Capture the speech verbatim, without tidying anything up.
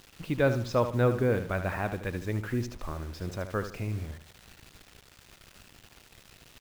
He does himself no good by the habit that has increased upon him since I first came here.